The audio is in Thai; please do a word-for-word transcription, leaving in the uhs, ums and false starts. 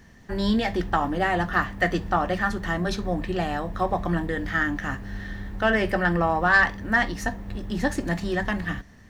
วันนี้เนี่ยติดต่อไม่ได้แล้วค่ะแต่ติดต่อได้ครั้งสุดท้ายเมื่อชั่วโมงที่แล้วเขาบอกกำลังเดินทางค่ะก็เลยกำลังรอว่าน่าอีกสักอีกสักสิบนาทีแล้วกันค่ะ